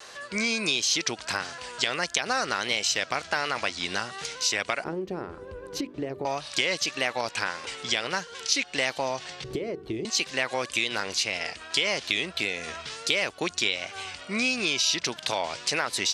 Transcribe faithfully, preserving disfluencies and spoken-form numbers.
니니 시죽타 양나 꺄나나네 셰바르타나바이나 셰바르 앙자 찍래고 게 찍래고 탕 양나 찍래고 게든 찍래고 균낭체 게든든 게고게 니니 시죽토 지나수